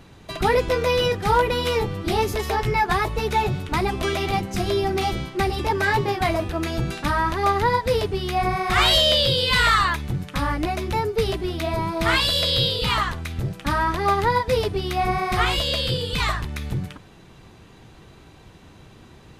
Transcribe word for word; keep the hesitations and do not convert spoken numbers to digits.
கொளுத்தும் கோடையில் இயேசு சொன்ன வார்த்தைகள் மனம் குளிரச் செய்யுமே, மனித மாண்பை வளர்க்குமே. ஆஹா விபிஎஸ், ஐயா ஆனந்தம் விபிஎஸ், ஐயா ஆஹா விபிஎஸ், ஐயா.